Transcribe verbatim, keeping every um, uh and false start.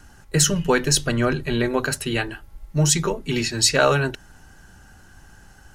Es un poeta español en lengua castellana, músico y licenciado en antropología.